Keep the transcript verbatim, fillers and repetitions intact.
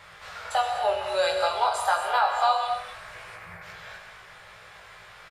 Trong hồn người có ngọn sóng nào không?